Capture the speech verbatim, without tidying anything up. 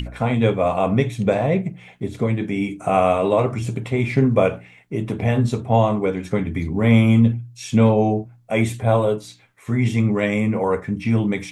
kind of a, a mixed bag. It's going to be uh, a lot of precipitation, but it depends upon whether it's going to be rain, snow, ice pellets, freezing rain, or a congealed mixture.